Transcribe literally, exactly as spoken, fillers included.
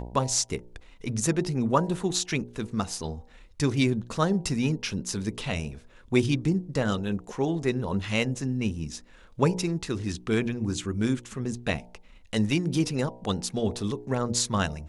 by step, exhibiting wonderful strength of muscle, till he had climbed to the entrance of the cave, where he bent down and crawled in on hands and knees, waiting till his burden was removed from his back, and then getting up once more to look round smiling.